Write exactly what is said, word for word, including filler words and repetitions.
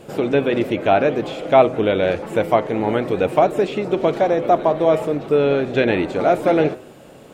De verificare, deci calculele se fac în momentul de față și după care etapa a doua sunt genericele. Astfel